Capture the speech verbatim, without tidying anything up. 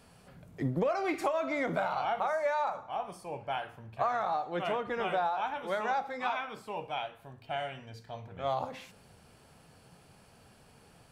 What are we talking about? Hurry a, up! I have a sore back from carrying. All right, we're no, talking no, about. I have a we're sore, wrapping up. I have a sore back from carrying this company. Oh, sh